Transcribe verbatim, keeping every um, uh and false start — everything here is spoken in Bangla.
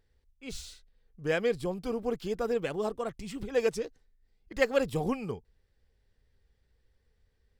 ইস, ব্যায়ামের যন্ত্রের ওপর কে তাদের ব্যবহার করা টিস্যু ফেলে গেছে। এটা একেবারে জঘন্য।